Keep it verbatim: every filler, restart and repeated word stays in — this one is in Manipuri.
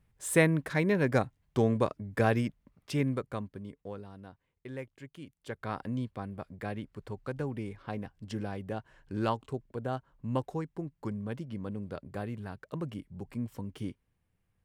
ꯁꯦꯟ ꯈꯥꯏꯅꯔꯒ ꯇꯣꯡꯕ ꯒꯥꯔꯤ ꯆꯦꯟꯕ ꯀꯝꯄꯅꯤ ꯑꯣꯂꯥꯅ ꯏꯂꯦꯛꯇ꯭ꯔꯤꯛꯀꯤ ꯆꯀꯥ ꯑꯅꯤ ꯄꯥꯟꯕ ꯒꯥꯔꯤ ꯄꯨꯊꯣꯛꯀꯗꯧꯔꯦ ꯍꯥꯏꯅ ꯖꯨꯂꯥꯏꯗ ꯂꯥꯎꯊꯣꯛꯄꯗ ꯃꯈꯣꯏ ꯄꯨꯡ ꯀꯨꯟꯃꯔꯤꯒꯤ ꯃꯅꯨꯡꯗ ꯒꯥꯔꯤ ꯂꯥꯈ ꯑꯃꯒꯤ ꯕꯨꯀꯤꯡ ꯐꯪꯈꯤ꯫